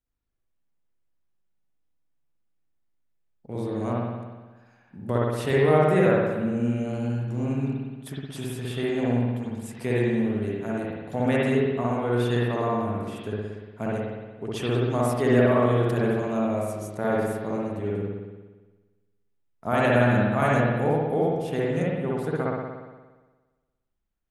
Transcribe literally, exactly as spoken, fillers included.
O zaman bak şey vardı ya, hmm, bunun Türkçesi şeyini unuttum. Scary movie. Hani komedi ama böyle şey falan vardı işte. Hani o çığlık maskeyle arıyor, telefonlar rahatsız, taciz falan ediyordu. Aynen aynen aynen o o şey mi yoksa ka-